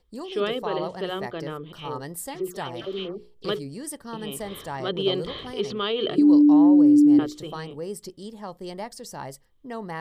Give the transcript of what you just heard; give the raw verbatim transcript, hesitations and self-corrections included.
You'll need to follow an effective common sense diet. If you use a common sense diet with a little planning, you will always manage to find ways to eat healthy and exercise, no matter